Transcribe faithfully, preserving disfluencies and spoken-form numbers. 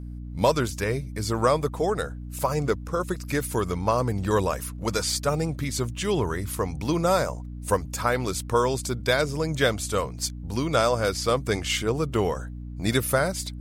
Mother's Day is around the corner. Find the perfect gift for the mom in your life with a stunning piece of jewelry from Blue Nile. From timeless pearls to dazzling gemstones, Blue Nile has something she'll adore. Need it fast?